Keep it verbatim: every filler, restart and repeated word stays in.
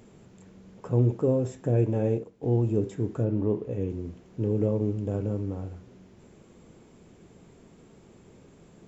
Concourse Skyline Old Yio Chu Kang Road and Lorong Lada Merah